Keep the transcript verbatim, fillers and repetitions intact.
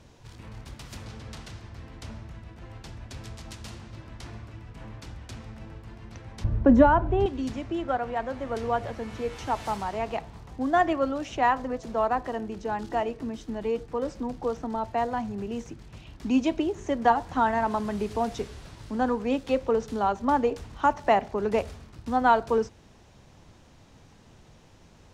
ਪੰਜਾਬ ਦੇ ਡੀਜੀਪੀ ਗੌਰਵ ਯਾਦਵ ਦੇ ਵੱਲੋਂ ਅੱਜ ਅਚਨਚੇਤ ਛਾਪਾ ਮਾਰਿਆ ਗਿਆ। ਉਹਨਾਂ ਦੇ ਵੱਲੋਂ ਸ਼ਹਿਰ ਦੇ ਵਿੱਚ ਦੌਰਾ ਕਰਨ ਦੀ ਜਾਣਕਾਰੀ ਕਮਿਸ਼ਨਰੇਟ ਪੁਲਿਸ ਨੂੰ ਕੁਝ ਸਮਾਂ ਪਹਿਲਾਂ ਹੀ ਮਿਲੀ ਸੀ। ਡੀਜੀਪੀ ਸਿੱਧਾ ਥਾਣਾ ਰਾਮਾ ਮੰਡੀ ਪਹੁੰਚੇ। ਉਹਨਾਂ ਨੂੰ ਵੇਖ ਕੇ ਪੁਲਿਸ ਮੁਲਾਜ਼ਮਾਂ ਦੇ ਹੱਥ ਪੈਰ ਫੁੱਲ ਗਏ। ਉਹਨਾਂ ਨਾਲ ਪੁਲਿਸ